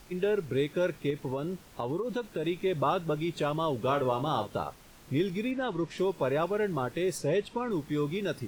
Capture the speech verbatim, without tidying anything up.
Cylinder breaker cap one અવરોધક તરીકે બાગ બગીચામાં ઉગાડવામાં આવતા નીલગિરીના વૃક્ષો પર્યાવરણ માટે સહેજ પણ ઉપયોગી નથી.